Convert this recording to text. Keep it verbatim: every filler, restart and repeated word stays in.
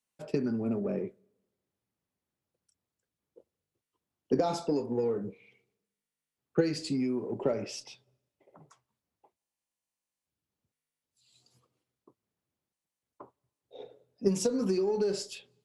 him and went away. The Gospel of the Lord. Praise to you, O Christ. In some of the oldest